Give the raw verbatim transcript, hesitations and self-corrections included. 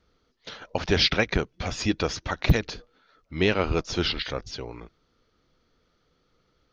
Auf der Strecke passiert das Parkett mehrere Zwischenstationen.